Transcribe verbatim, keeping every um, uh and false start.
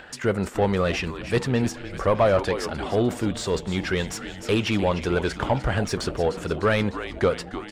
driven formulation, vitamins, probiotics, and whole food sourced nutrients, A G one delivers comprehensive support for the brain, gut,